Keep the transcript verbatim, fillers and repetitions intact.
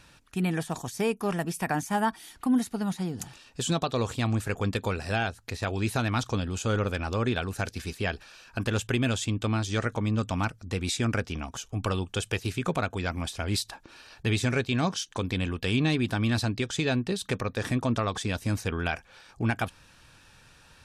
Tienen los ojos secos, la vista cansada. ¿Cómo les podemos ayudar? Es una patología muy frecuente con la edad, que se agudiza además con el uso del ordenador y la luz artificial. Ante los primeros síntomas, yo recomiendo tomar Devisión Retinox, un producto específico para cuidar nuestra vista. Devisión Retinox contiene luteína y vitaminas antioxidantes que protegen contra la oxidación celular. Una cap-